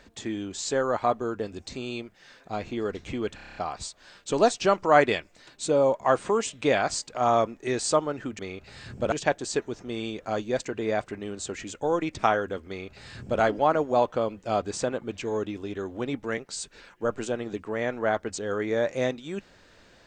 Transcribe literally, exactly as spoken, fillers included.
to Sarah Hubbard and the team uh, here at Acuitas. So let's jump right in. So our first guest um, is someone who me, but I just had to sit with me uh, yesterday afternoon, so she's already tired of me. But I want to welcome uh, the Senate Majority Leader, Winnie Brinks, representing the Grand Rapids area, and you